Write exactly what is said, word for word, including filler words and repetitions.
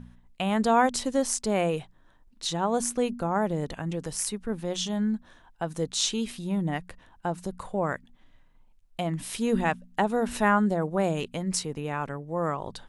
and are to this day jealously guarded under the supervision of the chief eunuch of the court, and few have ever found their way into the outer world.